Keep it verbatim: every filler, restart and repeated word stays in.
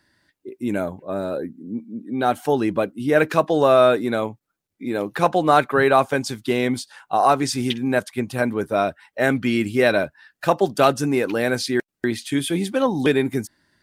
you know, uh, not fully, but he had a couple, uh, you know, you know, couple not great offensive games. Uh, obviously, he didn't have to contend with uh, Embiid. He had a couple duds in the Atlanta series too, so he's been a little inconsistent.